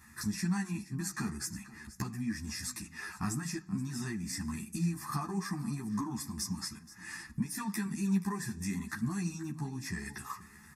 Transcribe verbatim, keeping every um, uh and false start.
С начинаний бескорыстный, подвижнический, а значит независимый и в хорошем, и в грустном смысле. Метелкин и не просит денег, но и не получает их.